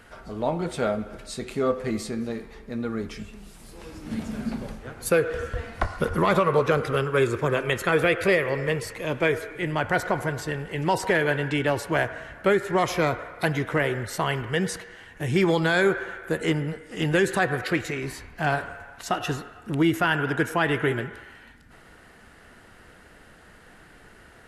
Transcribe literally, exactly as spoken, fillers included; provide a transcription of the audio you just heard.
a longer-term, secure peace in the in the region. So, the right honourable gentleman raised the point about Minsk. I was very clear on Minsk, uh, both in my press conference in, in Moscow and indeed elsewhere. Both Russia and Ukraine signed Minsk. Uh, he will know that in, in those type of treaties, uh, such as we found with the Good Friday Agreement,